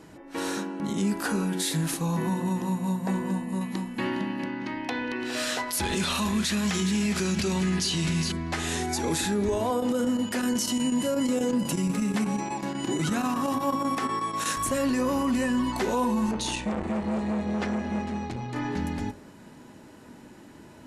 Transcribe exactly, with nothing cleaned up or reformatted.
你可知否？最后这一个冬季，就是我们感情的年底。不要再留恋过去。